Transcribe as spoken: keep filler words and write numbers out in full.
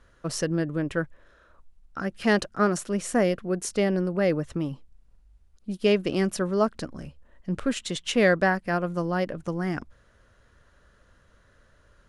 said Midwinter. "I can't honestly say it would stand in the way with me." He gave the answer reluctantly, and pushed his chair back out of the light of the lamp.